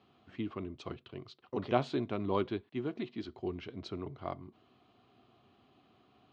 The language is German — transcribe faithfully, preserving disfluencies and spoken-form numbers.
viel von dem Zeug trinkst. Und okay. das sind dann Leute, die wirklich diese chronische Entzündung haben.